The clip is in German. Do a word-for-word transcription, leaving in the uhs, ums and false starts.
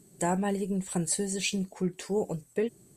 damaligen französischen Kultur- und Bild